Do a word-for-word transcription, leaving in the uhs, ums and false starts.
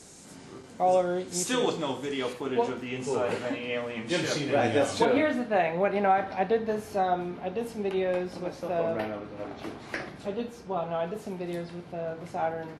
All over Still with no video footage well, of the inside cool. of any alien ship. Seen it right, that's well, here's the thing. What you know, I, I did this. Um, I did some videos with. Uh, I did well. No, I did some videos with uh, the Saturn